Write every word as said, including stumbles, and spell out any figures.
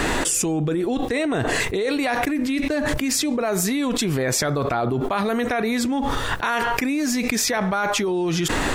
Sobre o tema, ele acredita que se o Brasil tivesse adotado o parlamentarismo, a crise que se abate hoje